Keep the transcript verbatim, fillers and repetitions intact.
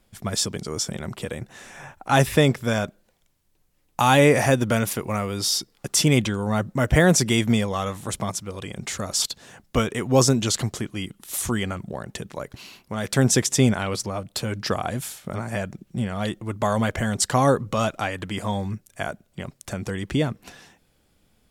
If my siblings are listening, I'm kidding. I think that I had the benefit when I was a teenager where my, my parents gave me a lot of responsibility and trust, but it wasn't just completely free and unwarranted. Like when I turned sixteen, I was allowed to drive, and I had, you know, I would borrow my parents' car, but I had to be home at, you know, ten thirty p.m.